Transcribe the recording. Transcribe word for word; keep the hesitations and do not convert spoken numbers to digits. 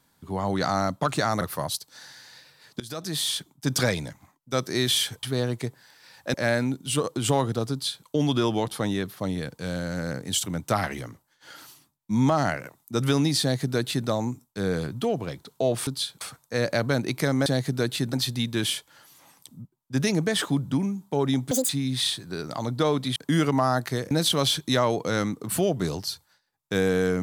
Hou je aan, pak je aandacht vast. Dus dat is te trainen. Dat is werken. En, en zo, zorgen dat het onderdeel wordt van je, van je uh, instrumentarium. Maar dat wil niet zeggen dat je dan uh, doorbreekt. Of het uh, er bent. Ik kan mensen zeggen dat je mensen die dus de dingen best goed doen. Podiumposities, anekdotisch, uren maken. Net zoals jouw um, voorbeeld. Uh,